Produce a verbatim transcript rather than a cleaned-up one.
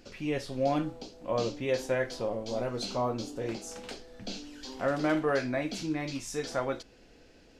P S one or the P S X or whatever it's called in the States. I remember in nineteen ninety-six I went